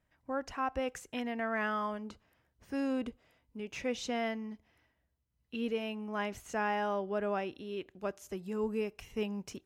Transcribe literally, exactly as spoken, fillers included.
were topics in and around food, nutrition, eating, lifestyle, what do I eat, what's the yogic thing to